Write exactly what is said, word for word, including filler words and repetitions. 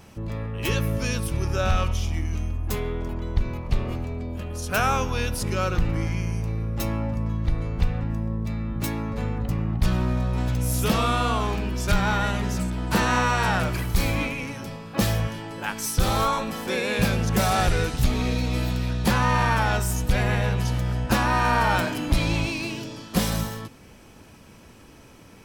If it's without you, then it's how it's gotta be. Sometimes I feel like something's gotta give. I stand, I